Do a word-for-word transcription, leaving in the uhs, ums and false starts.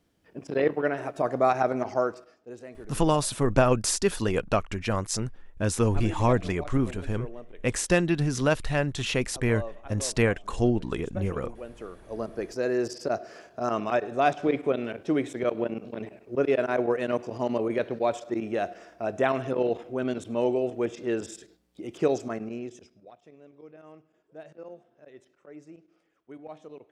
And today we're going to talk about having a heart that is anchored. The philosopher bowed stiffly at Doctor Johnson, as though he hardly approved of him, extended his left hand to Shakespeare, and stared coldly at Nero. Winter Olympics. That is, uh, um, I, last week, when two weeks ago, when, when Lydia and I were in Oklahoma, we got to watch the uh, uh, downhill women's moguls, which is, it kills my knees just watching them go down that hill. It's crazy. We watched a little